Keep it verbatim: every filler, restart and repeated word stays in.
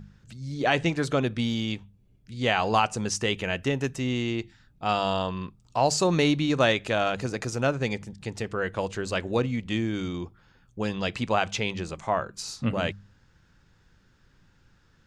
I think there's going to be, yeah, lots of mistaken identity. Um, also, maybe like because uh, because another thing in contemporary culture is like, what do you do when like people have changes of hearts? Mm-hmm. Like,